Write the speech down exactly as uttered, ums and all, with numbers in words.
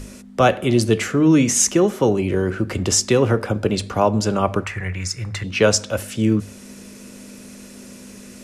but it is the truly skillful leader who can distill her company's problems and opportunities into just a few